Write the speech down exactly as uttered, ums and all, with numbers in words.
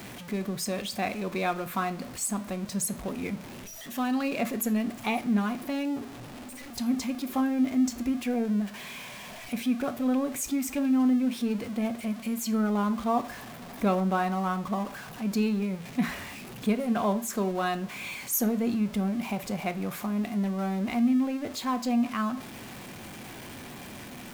Google search that, you'll be able to find something to support you. Finally, if it's an at night thing, don't take your phone into the bedroom. If you've got the little excuse going on in your head that it is your alarm clock, go and buy an alarm clock. I dare you. Get an old school one so that you don't have to have your phone in the room, and then leave it charging out